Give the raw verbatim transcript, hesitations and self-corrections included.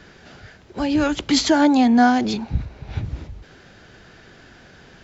мое расписание на день